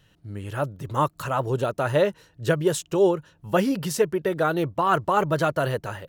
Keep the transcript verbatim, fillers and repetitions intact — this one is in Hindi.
मेरा दिमाग खराब हो जाता है जब यह स्टोर वही घिसे पिटे गाने बार बार बजाता रहता है।